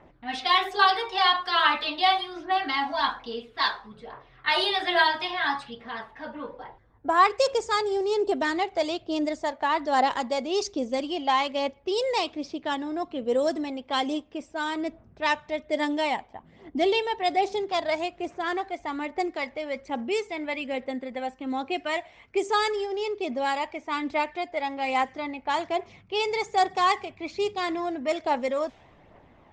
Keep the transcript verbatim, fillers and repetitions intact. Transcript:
नमस्कार, स्वागत है आपका आर्ट इंडिया न्यूज में। मैं हूं आपके साथ पूजा। आइए नजर डालते हैं आज की खास खबरों पर। भारतीय किसान यूनियन के बैनर तले केंद्र सरकार द्वारा अध्यादेश के जरिए लाए गए तीन नए कृषि कानूनों के विरोध में निकाली किसान ट्रैक्टर तिरंगा यात्रा। दिल्ली में प्रदर्शन कर रहे किसानों के समर्थन करते हुए छब्बीस जनवरी गणतंत्र दिवस के मौके पर किसान यूनियन के द्वारा किसान ट्रैक्टर तिरंगा यात्रा निकालकर केंद्र सरकार के कृषि कानून बिल का विरोध